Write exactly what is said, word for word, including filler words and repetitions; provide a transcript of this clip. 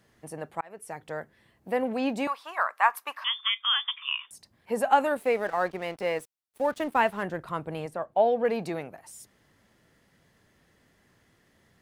in the private sector than we do here. That's because his other favorite argument is Fortune five hundred companies are already doing this.